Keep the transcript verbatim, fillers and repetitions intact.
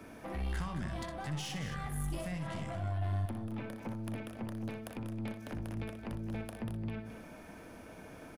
comment, and share. Thank you.